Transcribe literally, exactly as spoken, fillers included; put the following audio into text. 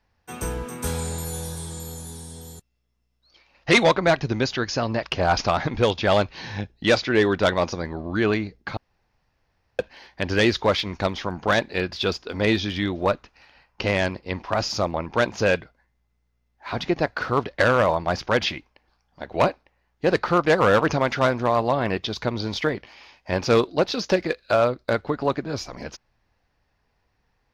Hey, welcome back to the Mister Excel Netcast. I'm Bill Jelen. Yesterday we were talking about something really complex, and today's question comes from Brent. It just amazes you what can impress someone. Brent said, how'd you get that curved arrow on my spreadsheet? Like, what? Yeah, the curved arrow. Every time I try and draw a line, it just comes in straight. And so let's just take a, a, a quick look at this. I mean, it's